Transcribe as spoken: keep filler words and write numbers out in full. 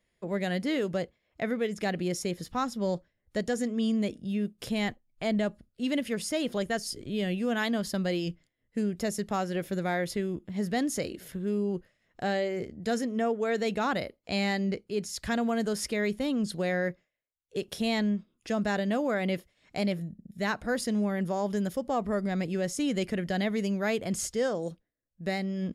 what we're going to do, but everybody's got to be as safe as possible. That doesn't mean that you can't end up, even if you're safe, like that's, you know, you and I know somebody who tested positive for the virus who has been safe, who uh, doesn't know where they got it. And it's kind of one of those scary things where it can jump out of nowhere. And if and if that person were involved in the football program at U S C, they could have done everything right and still been